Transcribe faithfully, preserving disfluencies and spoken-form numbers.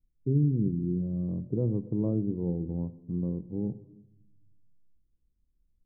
Değil miydi ya? Biraz hatırlar gibi oldum aslında. Bu